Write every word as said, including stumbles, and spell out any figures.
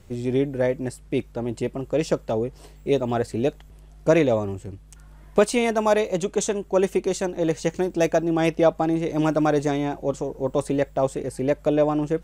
Read write ને speak તમે જે પણ કરી શકતા હોય એ તમારે સિલેક્ટ કરી લેવાનું છે। પછી અહીંયા તમારે એજ્યુકેશન ક્વોલિફિકેશન એટલે શૈક્ષણિક લાયકાતની માહિતી આપવાની છે। એમાં તમારે જે અહીંયા ઓટો સિલેક્ટ આવશે એ સિલેક્ટ કરી લેવાનું છે।